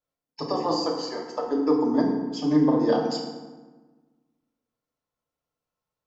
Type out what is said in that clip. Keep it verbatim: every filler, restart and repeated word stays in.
Totes les seccions d'aquest document són invariants.